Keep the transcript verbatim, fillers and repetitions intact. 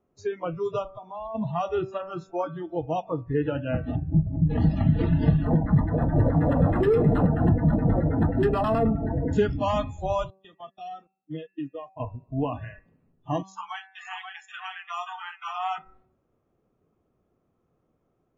से मौजूदा तमाम हाजिर सर्विस फौजियों को वापस भेजा जाएगा। ईरान से पाक फौज के मकार में इजाफा हुआ है। हम समझते हैं कि